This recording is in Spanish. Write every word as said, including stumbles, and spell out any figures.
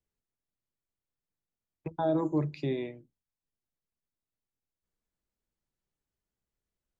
Claro, porque